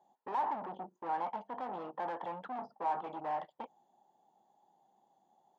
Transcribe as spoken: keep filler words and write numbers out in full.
La competizione è stata vinta da trentuno squadre diverse